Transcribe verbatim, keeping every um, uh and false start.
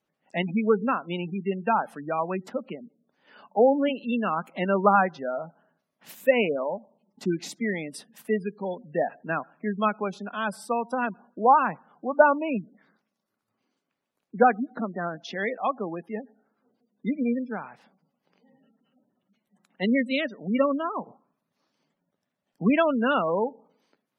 And he was not, meaning he didn't die, for Yahweh took him. Only Enoch and Elijah fail to experience physical death. Now, here's my question I ask all the time. Why? What about me? God, you come down in a chariot. I'll go with you. You can even drive. And here's the answer. We don't know. We don't know